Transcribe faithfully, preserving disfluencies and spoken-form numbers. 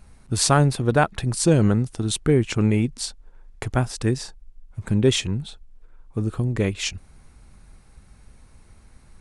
The science of adapting sermons to the spiritual needs, capacities, and conditions of the congregation.